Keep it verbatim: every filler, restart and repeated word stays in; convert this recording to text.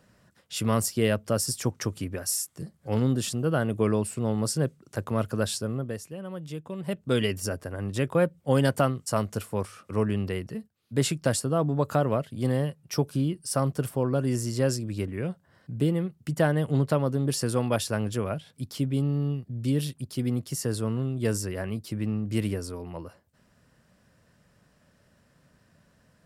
Szymański'ye yaptığı asist çok çok iyi bir asistti. Onun dışında da hani gol olsun olmasın hep takım arkadaşlarını besleyen ama Dzeko'nun hep böyleydi zaten. Hani Dzeko hep oynatan santrfor rolündeydi. Beşiktaş'ta da Abubakar var. Yine çok iyi santrforlar izleyeceğiz gibi geliyor. Benim bir tane unutamadığım bir sezon başlangıcı var. iki bin bir iki bin iki sezonun yazı, yani iki bin bir yazı olmalı.